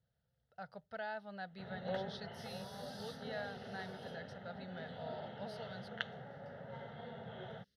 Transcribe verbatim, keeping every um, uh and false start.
ako právo na bývanie, že všetci ľudia, najmä teda, ak sa bavíme o, o Slovensku,